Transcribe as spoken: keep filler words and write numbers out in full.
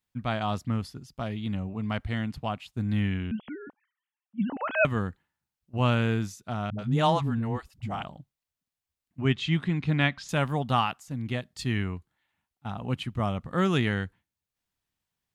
by osmosis, by, you know, when my parents watched the news, you know, whatever, was uh, the Oliver North trial, which you can connect several dots and get to uh, what you brought up earlier.